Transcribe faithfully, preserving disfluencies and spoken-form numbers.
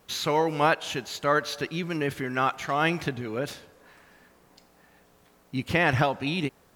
so much it starts to, even if you're not trying to do it, you can't help eating.